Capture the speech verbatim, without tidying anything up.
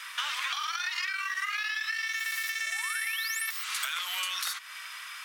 Are you ready? Hello world.